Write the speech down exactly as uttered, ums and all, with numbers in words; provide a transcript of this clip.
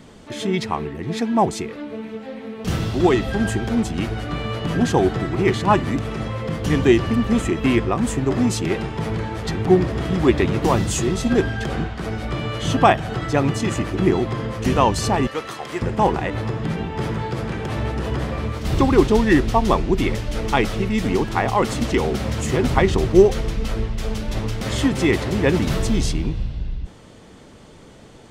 是一场人生冒险。不畏蜂群攻击，徒手捕猎鲨鱼，面对冰天雪地狼群的威胁，成功意味着一段全新的旅程，失败将继续停留，直到下一个考验的到来。周六周日傍晚五点 ，I T V 旅游台二七九全台首播《世界成人礼记行》。